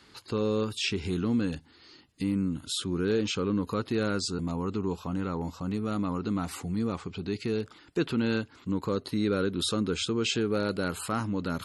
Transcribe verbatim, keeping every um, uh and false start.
تا چهلم این سوره انشاءالله نکاتی از موارد روحانی، روانخوانی و موارد مفهومی و ابتدایی که بتونه نکاتی برای دوستان داشته باشه و در فهم و در